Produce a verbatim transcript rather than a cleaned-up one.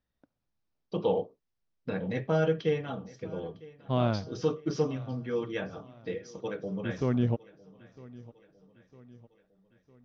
ちょっと、なんかネパール系なんですけど、あの、ちょっはと嘘、嘘日本料理屋があって、そこでオムい。ライス嘘日本。食べて、